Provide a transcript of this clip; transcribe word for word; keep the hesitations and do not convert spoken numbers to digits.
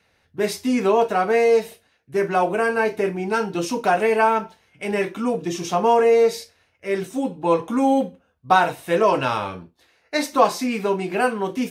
vestido otra vez de blaugrana y terminando su carrera en el club de sus amores, el Fútbol Club Barcelona. Esto ha sido mi gran noticia.